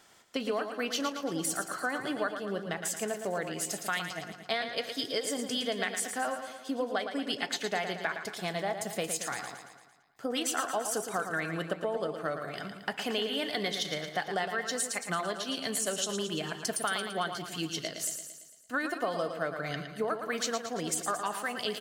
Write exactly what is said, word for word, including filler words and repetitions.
The York Regional Police are currently working with Mexican authorities to find him, and if he is indeed in Mexico, he will likely be extradited back to Canada to face trial. Police are also partnering with the BOLO program, a Canadian initiative that leverages technology and social media to find wanted fugitives. Through the BOLO program, York Regional Police are offering a